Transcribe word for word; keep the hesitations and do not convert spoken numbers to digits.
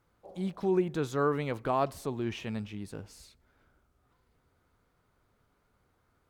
equally deserving of God's solution in Jesus.